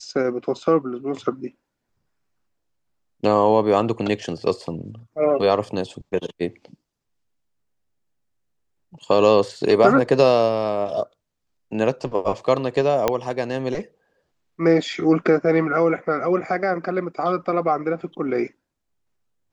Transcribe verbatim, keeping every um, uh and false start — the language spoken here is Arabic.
بس بتوصله بالسبونسر دي. اه، هو بيبقى عنده كونكشنز اصلا اه. ويعرف ناس وكده اكيد. خلاص، يبقى احنا تمام. كده نرتب افكارنا كده. اول حاجه هنعمل ايه؟ ماشي، قول كده تاني من الأول. احنا أول حاجة هنكلم اتحاد الطلبة عندنا في الكلية.